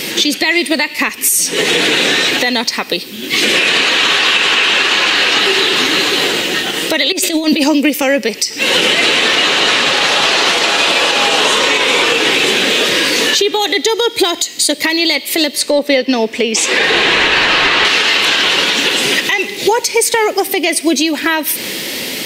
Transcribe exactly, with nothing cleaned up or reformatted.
She's buried with her cats. They're not happy. But at least they won't be hungry for a bit. She bought a double plot, so can you let Philip Schofield know, please? Um, what historical figures would you have